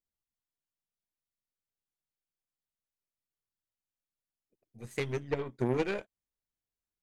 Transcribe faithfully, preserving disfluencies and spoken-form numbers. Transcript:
Você tem medo de altura?